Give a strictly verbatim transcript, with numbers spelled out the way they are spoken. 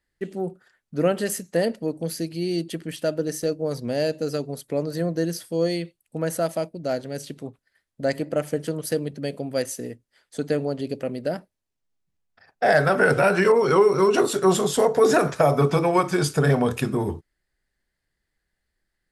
Tipo, durante esse tempo eu consegui, tipo, estabelecer algumas metas, alguns planos, e um deles foi começar a faculdade, mas, tipo, daqui pra frente eu não sei muito bem como vai ser. O senhor tem alguma dica pra me dar? É, na verdade, eu, eu, eu já sou- eu sou sou aposentado, eu estou no outro extremo aqui do,